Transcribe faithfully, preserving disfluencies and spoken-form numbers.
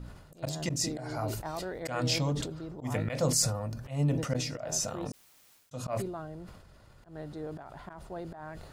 As you can see, I have gunshot with a metal sound and a pressurized sound. I have I'm going to do about halfway back